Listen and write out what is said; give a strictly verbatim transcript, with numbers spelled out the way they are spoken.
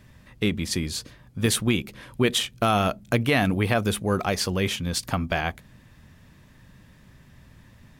A B C's This Week, which, uh, again, we have this word isolationist come back.